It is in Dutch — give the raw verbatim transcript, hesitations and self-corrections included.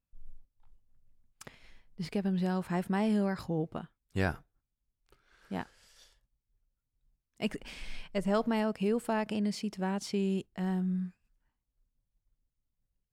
Dus ik heb hem zelf, hij heeft mij heel erg geholpen. Ja. Ja. Ik, het helpt mij ook heel vaak in een situatie... Um,